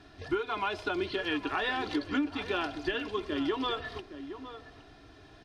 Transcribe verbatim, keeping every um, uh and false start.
Bürgermeister Michael Dreyer, gebürtiger Delbrücker Junge.